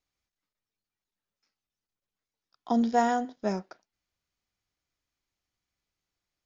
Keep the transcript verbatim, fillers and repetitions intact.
An bhean bheag